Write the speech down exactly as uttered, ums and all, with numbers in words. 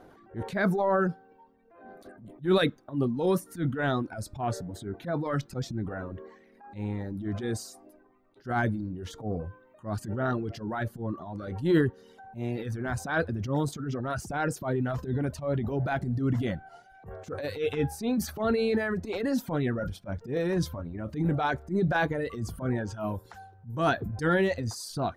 Your Kevlar, you're like on the lowest to the ground as possible. So your Kevlar is touching the ground, and you're just dragging your skull across the ground with your rifle and all that gear. And if they're not sat if the drone instructors are not satisfied enough, they're gonna tell you to go back and do it again. It, it seems funny and everything. It is funny in retrospect. It is funny, you know. Thinking back, thinking back at it is funny as hell. But during it, it sucks.